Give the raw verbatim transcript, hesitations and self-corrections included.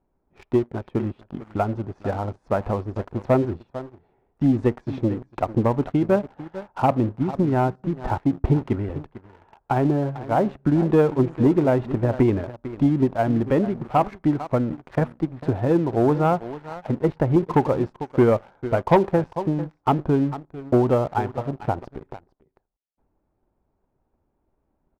steht natürlich die Pflanze des Jahres zweitausendsechsundzwanzig. Die sächsischen Gartenbaubetriebe haben in diesem Jahr die Taffy Pink gewählt. Eine reich blühende und pflegeleichte Verbene, die mit einem lebendigen Farbspiel von kräftig zu hellem Rosa ein echter Hingucker ist für Balkonkästen, Ampeln oder einfach im Pflanzbeet.